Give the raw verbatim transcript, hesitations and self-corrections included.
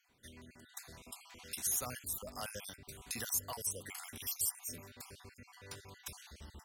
Es sei für alle, die das Außergewöhnliche suchen.